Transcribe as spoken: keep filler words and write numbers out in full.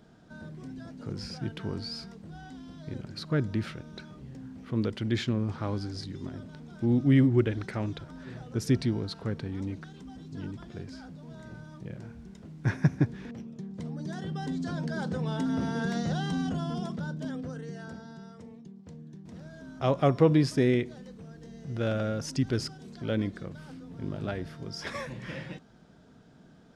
because it was, you know, it's quite different from the traditional houses you might, we would encounter. The city was quite a unique, unique place. Yeah. I would probably say the steepest learning curve in my life was